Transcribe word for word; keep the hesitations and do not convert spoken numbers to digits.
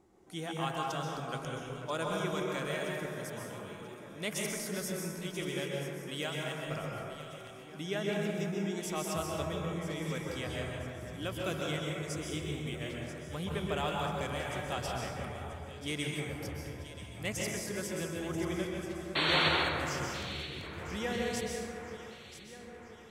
कि है आधा चांस तुम रख लो, और अभी ये वर्क कर रहे हैं fitness model. Next स्पिट्सविलर season three के विनर रिया एंड पराग। रिया ने हिंदी मूवी के साथ साथ तमिल मूवी में भी वर्क किया है। लव का दिया में से एक मूवी है, वहीं पे पराग वर्क कर रहे हैं कास्ट में। ये रिव्यू है। नेक्स्ट स्पिट्सविलर सीजन फोर के विनर रिया। प्रिया